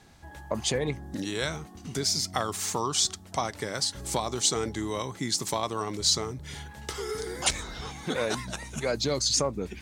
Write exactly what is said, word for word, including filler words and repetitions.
I'm Cheney. Yeah, this is our first podcast, father-son duo. He's the father, I'm the son. Yeah, you got jokes or something.